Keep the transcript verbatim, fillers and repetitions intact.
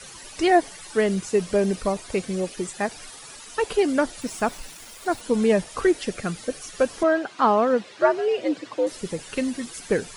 "Dear friend," said Bonaparte, taking off his hat, "I came not to sup, not for mere creature comforts, but for an hour of brotherly intercourse with a kindred spirit."